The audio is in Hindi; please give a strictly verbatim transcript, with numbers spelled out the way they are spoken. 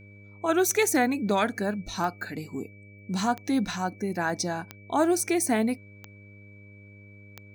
और उसके सैनिक दौड़कर भाग खड़े हुए। भागते भागते राजा और उसके सैनिक